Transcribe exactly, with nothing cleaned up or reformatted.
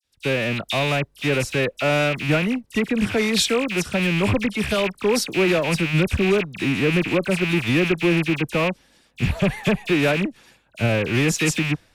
en al daai kere sê, ehm um, Jannie, teken gou hierso, dit gaan jou nog 'n bietjie geld kos. O ja, ons het net gehoor, jy moet ook asseblief weer deposito betaal. Jannie, uh, reassessing